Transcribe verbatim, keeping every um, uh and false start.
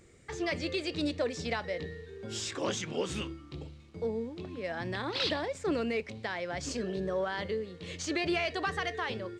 私が直々に取り調べる。しかしボス。おや、なんだいそのネクタイは。趣味の悪い。シベリアへ飛ばされたいのか。